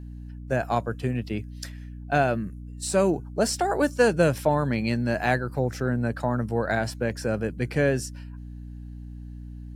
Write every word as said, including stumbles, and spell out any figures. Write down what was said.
that opportunity. Um, so let's start with the, the farming and the agriculture and the carnivore aspects of it, because